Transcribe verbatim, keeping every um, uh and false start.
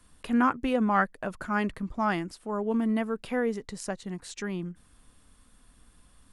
cannot be a mark of kind compliance, for a woman never carries it to such an extreme.